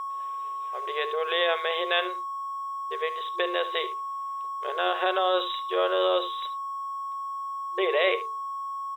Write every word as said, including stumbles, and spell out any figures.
Om de kan duellere med hinanden. Det er virkelig spændende at se. Men han har også gjort det også set af.